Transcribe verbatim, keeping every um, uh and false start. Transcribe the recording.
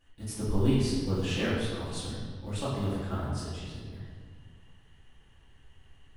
It's the police or the sheriff's officer, or something of the kind, said she.